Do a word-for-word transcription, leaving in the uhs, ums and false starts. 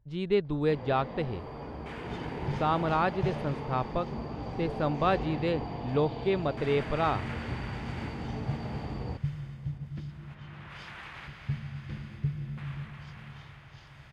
जी दे दुए जागत हे। सामराज दे संस्थापक ते संभाजी दे लौह्के मतरेऽ भ्राऽ।